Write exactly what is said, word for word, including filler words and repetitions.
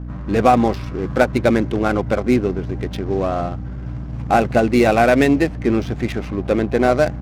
levamos eh, prácticamente un ano perdido desde que chegou a, a alcaldía Lara Méndez, que non se fixo absolutamente nada,